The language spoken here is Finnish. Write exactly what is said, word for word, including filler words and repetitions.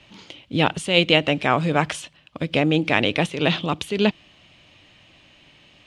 Ja se ei tietenkään ole hyväksi oikein minkään ikäisille lapsille.